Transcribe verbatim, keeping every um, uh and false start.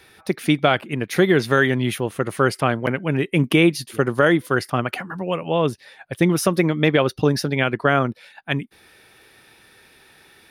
feedback in the trigger is very unusual for the first time. When it when it engaged for the very first time, I can't remember what it was. I think it was something, maybe I was pulling something out of the ground, and